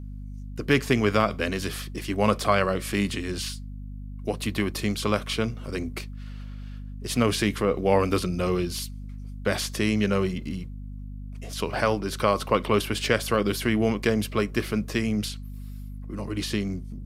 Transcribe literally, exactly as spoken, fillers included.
the big thing with that then is if, if you want to tire out Fiji is what do you do with team selection? I think it's no secret Warren doesn't know his best team. You know, he, he, he sort of held his cards quite close to his chest throughout those three warm-up games, played different teams. We've not really seen